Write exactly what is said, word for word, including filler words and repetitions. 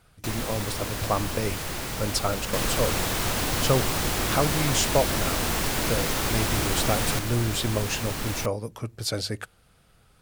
Didn't almost have a plan B when times got tough. So how do you spot now that maybe you're starting to lose emotional control that could potentially